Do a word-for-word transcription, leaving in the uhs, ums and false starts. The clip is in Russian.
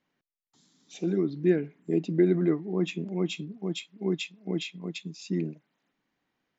Салют, Сбер, я тебя люблю очень очень очень очень очень очень сильно